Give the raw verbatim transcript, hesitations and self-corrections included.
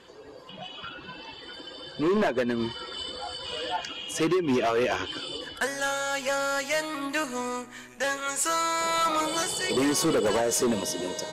Ni ina ganin sai dai mu yi aure a haka. Allah ya yanduhu dan samu haske. Idan so daga baya sai na musulunta.